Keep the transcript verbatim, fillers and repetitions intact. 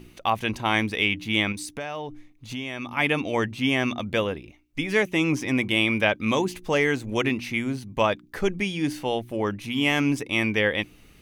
oftentimes a G M spell, G M item, or G M ability. These are things in the game that most players wouldn't choose, but could be useful for G Ms and their